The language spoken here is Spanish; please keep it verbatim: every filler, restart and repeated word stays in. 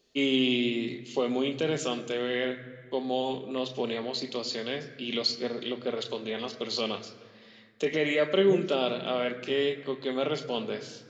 Y fue muy interesante ver cómo nos poníamos situaciones y los que- lo que respondían las personas. Te quería preguntar, a ver qué, con qué me respondes.